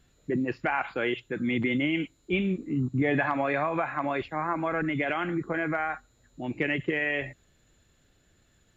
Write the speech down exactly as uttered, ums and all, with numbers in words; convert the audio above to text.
به نسبت افزایش میبینیم، این گرد همایی ها و همایش ها هم ما را نگران میکنه و ممکنه که